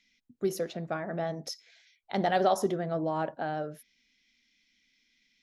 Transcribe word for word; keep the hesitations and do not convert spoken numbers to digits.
research environment. And then I was also doing a lot of